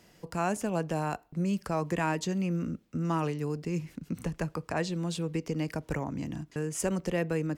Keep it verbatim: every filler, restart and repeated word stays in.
pokazala da mi kao građani, mali ljudi, da tako kažem, možemo biti neka promjena. Samo treba imati